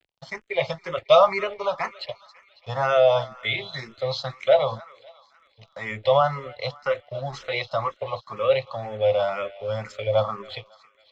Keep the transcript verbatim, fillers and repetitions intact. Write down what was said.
gente y la gente no estaba mirando la cancha. Era increíble. Entonces, claro, eh, toman esta excusa y este amor por los colores como para poder sacar a relucir.